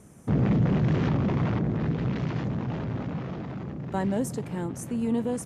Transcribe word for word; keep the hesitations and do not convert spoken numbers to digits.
By most accounts, the universe